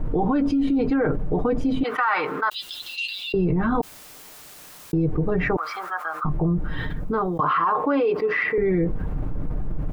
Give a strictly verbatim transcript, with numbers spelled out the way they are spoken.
我会继续，就是我会继续在那，然后也不会是我现在的老公。那我还会就是